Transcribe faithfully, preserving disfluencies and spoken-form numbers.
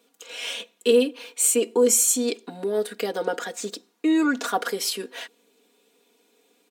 Et c'est aussi, moi en tout cas dans ma pratique, ultra précieux.